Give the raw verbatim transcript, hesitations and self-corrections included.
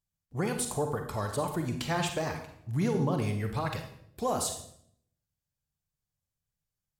Ramps corporate cards offer you cash back, real money in your pocket. Plus,